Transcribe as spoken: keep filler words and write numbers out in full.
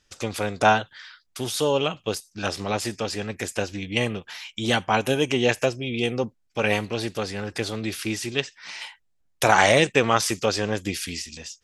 que enfrentar tú sola, pues las malas situaciones que estás viviendo. Y aparte de que ya estás viviendo, por ejemplo, situaciones que son difíciles, traerte más situaciones difíciles.